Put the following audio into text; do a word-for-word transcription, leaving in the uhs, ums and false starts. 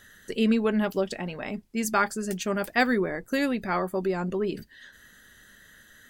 Amy wouldn't have looked anyway. These boxes had shown up everywhere, clearly powerful beyond belief.